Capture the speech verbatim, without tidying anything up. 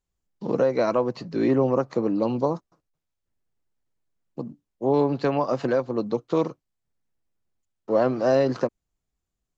وراجع رابط الدويل ومركب اللمبة، وقمت موقف العيال للدكتور، وقام قايل